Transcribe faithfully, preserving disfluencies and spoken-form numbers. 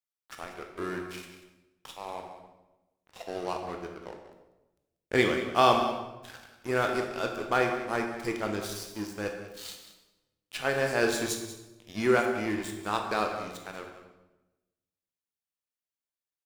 trying to urge calm, a whole lot more difficult. Anyway, um, you know, it, my my take on this is that China has just year after year just knocked out these kind of